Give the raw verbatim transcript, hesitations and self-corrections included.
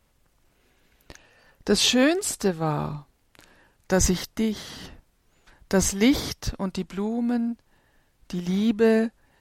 Das Schönste war, dass ich dich, das Licht und die Blumen, die Liebe